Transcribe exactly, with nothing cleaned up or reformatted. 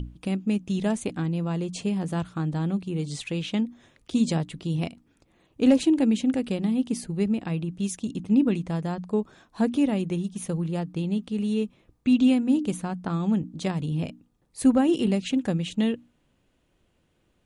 Camp में तीरा से आने वाले छह हजार खानदानों की रजिस्ट्रेशन की जा चुकी है। इलेक्शन कमीशन का कहना है कि सूबे में आईडीपीज की इतनी बड़ी तादाद को हक़ रायदही की सहूलियात देने के लिए पीडीएमए के साथ ताउन जारी है। सूबाई इलेक्शन कमिश्नर